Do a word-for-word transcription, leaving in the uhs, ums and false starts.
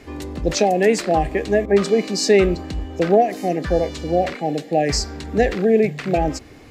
the Chinese market, and that means we can send the right kind of product to the right kind of place, and that really commands